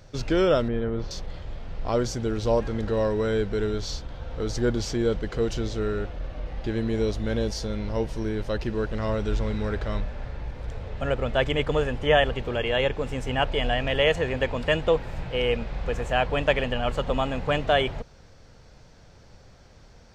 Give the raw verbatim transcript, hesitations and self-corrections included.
It was good. I mean, it was obviously the result didn't go our way, but it was it was good to see that the coaches are giving me those minutes, and hopefully if I keep working hard, there's only more to come. Bueno, le preguntaba a Kimi cómo se sentía de la titularidad ayer con Cincinnati en la M L S, se siente contento, eh, pues se da cuenta que el entrenador está tomando en cuenta y